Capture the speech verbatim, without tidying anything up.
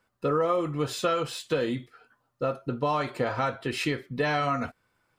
The road was so steep that the biker had to shift down.